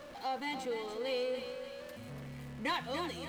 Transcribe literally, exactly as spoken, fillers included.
Eventually, not only